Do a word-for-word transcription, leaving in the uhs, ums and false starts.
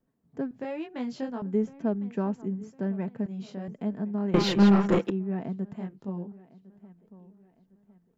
The very mention of this term draws instant recognition and acknowledgement of the area and the temple.